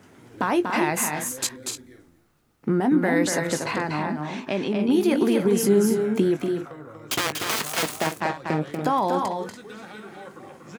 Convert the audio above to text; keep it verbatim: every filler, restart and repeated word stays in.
bypassed members of the panel and immediately resumed the that got installed